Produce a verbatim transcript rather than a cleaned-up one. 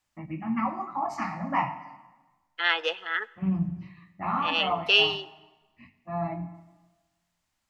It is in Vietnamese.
tại vì nó nấu nó khó xài lắm bạn. À vậy hả? Ừ. Đó hèn rồi chi. À,